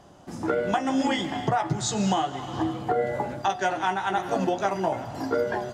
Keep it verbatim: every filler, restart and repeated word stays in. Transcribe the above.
menemui Prabu Sumali agar anak-anak Kumbakarna